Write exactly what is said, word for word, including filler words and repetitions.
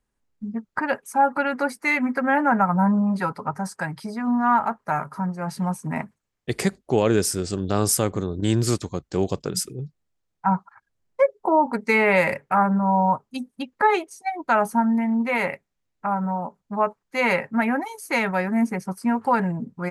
で、クラサークルとして認められるのはなんか何人以上とか確かに基準があった感じはしますね。え、結構あれです。そのダンスサークルの人数とかって多かったです？あ、結構多くて、あの、い、一回いちねんからさんねんで、あの、終わって、まあよねん生はよねん生卒業公演を